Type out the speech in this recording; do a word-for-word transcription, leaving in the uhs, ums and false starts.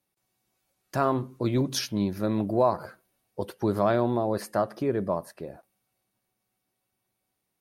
"Tam o jutrzni we mgłach odpływają małe statki rybackie."